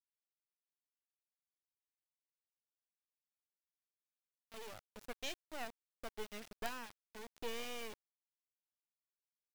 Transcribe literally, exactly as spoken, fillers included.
Eu sabia que ela sabia me ajudar porque